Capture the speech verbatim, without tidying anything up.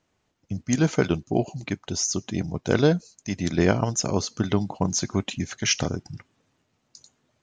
In Bielefeld und Bochum gibt es zudem Modelle, die die Lehramtsausbildung konsekutiv gestalten.